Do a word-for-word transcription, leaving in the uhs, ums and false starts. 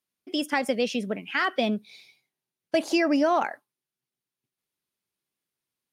these types of issues wouldn't happen, but here we are.